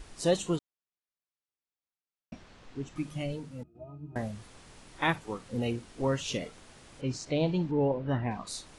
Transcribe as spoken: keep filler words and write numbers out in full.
Such was which became in long reign afterward in a worse shape, a standing rule of the house.